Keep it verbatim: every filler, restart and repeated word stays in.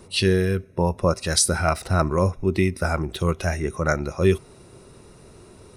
که با پادکست هفت همراه بودید و همینطور تهیه کننده های